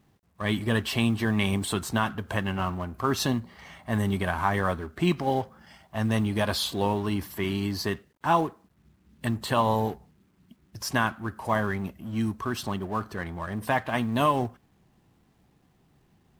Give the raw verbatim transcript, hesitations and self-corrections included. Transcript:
right? You got to change your name so it's not dependent on one person, and then you got to hire other people, and then you got to slowly phase it out until it's not requiring you personally to work there anymore. In fact, I know